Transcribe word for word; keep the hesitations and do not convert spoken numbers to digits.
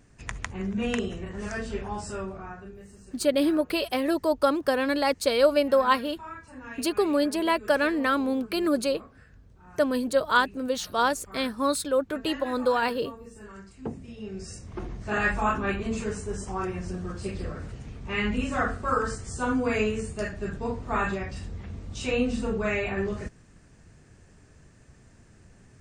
जॾहिं मूंखे अहिड़ो को कमु करण लाइ चयो वेंदो आहे, जेको मुंहिंजे लाइ करणु नामुमकिन हुजे, त मुंहिंजो आत्मविश्वास ऐं हौसलो टुटी पवंदो आहे। changed the way I look at